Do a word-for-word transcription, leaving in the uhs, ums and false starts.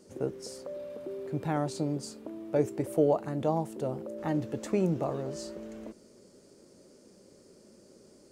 That's comparisons both before and after and between boroughs.